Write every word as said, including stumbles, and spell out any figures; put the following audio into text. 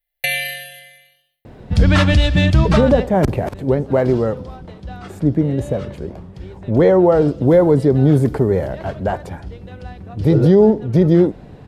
During that time, Kat, when, while you were sleeping in the cemetery, where was where was your music career at that time? Did you did you